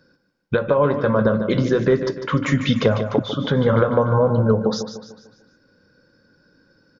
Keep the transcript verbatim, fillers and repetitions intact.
La parole est à Madame Elisabeth Toutut-Picard, pour soutenir l'amendement numéro